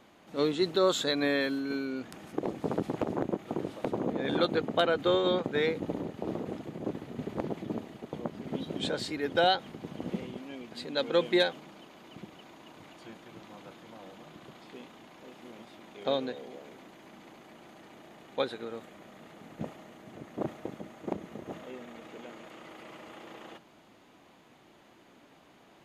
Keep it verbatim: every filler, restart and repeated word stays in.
Los visitos en el, en el lote para todos de Yacyretá, hacienda propia. ¿A dónde? ¿Cuál se quebró?